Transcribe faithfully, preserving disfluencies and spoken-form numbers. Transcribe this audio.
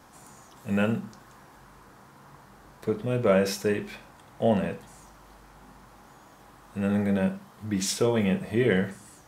and then put my bias tape on it, and then I'm gonna be sewing it here